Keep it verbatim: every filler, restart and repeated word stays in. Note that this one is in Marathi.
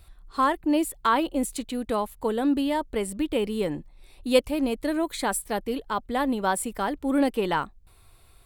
Harkness I institute of Columbia Presbyterian येथे नेत्ररोगशास्त्रातील आपला निवासीकाल पूर्ण केला.